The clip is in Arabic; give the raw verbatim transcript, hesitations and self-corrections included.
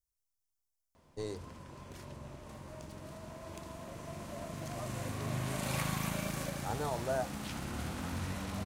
ايه؟ انا والله